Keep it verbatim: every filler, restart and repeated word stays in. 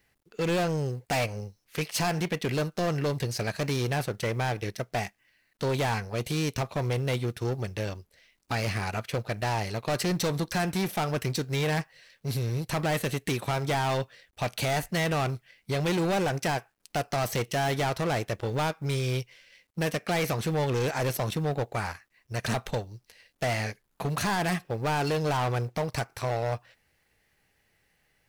เรื่องแต่งฟิกชันที่เป็นจุดเริ่มต้นรวมถึงสารคดีน่าสนใจมากเดี๋ยวจะแปะตัวอย่างไว้ที่ท็อปคอมเมนต์ใน YouTube เหมือนเดิมไปหารับชมกันได้แล้วก็ชื่นชมทุกท่านที่ฟังมาถึงจุดนี้นะทำลายสถิติความยาวพอดแคสต์แน่นอนยังไม่รู้ว่าหลังจากตัดต่อเสร็จจะยาวเท่าไหร่แต่ผมว่ามีน่าจะใกล้สองชั่วโมงหรืออาจจะสองชั่วโมงกว่าๆนะครับผมแต่คุ้มค่านะผมว่าเรื่องราวมันต้องถักทอ